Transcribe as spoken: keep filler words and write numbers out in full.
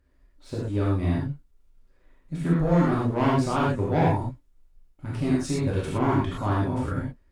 said the young man. "If you're born on the wrong side of the wall, I can't see that it's wrong to climb over it.